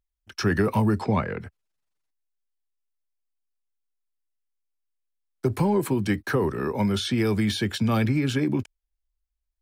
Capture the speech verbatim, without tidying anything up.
Trigger are required. The powerful decoder on the C L V six ninety is able to